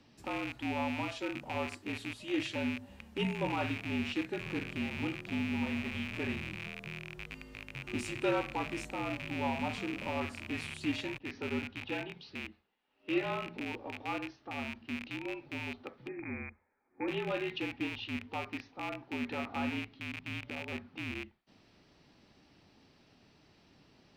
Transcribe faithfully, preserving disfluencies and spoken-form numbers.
पाकिस्तान दुआ martial arts association in ममालिक में शिरकत करके मुल्क की नुमाइंदगी करेगी। इसी तरह पाकिस्तान दुआ मार्शल आर्ट्स एसोसिएशन के सदर की जानिब से ईरान और अफगानिस्तान की टीमों को मुस्तकबिल में होने वाले चैंपियनशिप पाकिस्तान कोयटा आने की भी दावत दी है।